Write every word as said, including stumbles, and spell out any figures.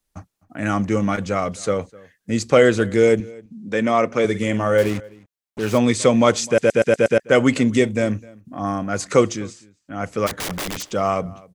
and I'm doing my job. So these players are good. They know how to play the game already. There's only so much that that, that, that we can give them um, as coaches. And I feel like I do this job